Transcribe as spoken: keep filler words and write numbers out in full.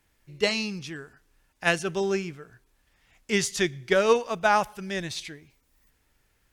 danger as a believer is to go about the ministry